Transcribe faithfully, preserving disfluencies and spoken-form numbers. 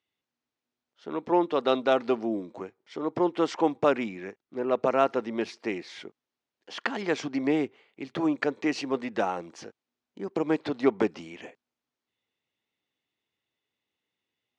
Sono pronto ad andare dovunque, sono pronto a scomparire nella parata di me stesso. Scaglia su di me il tuo incantesimo di danza. Io prometto di obbedire.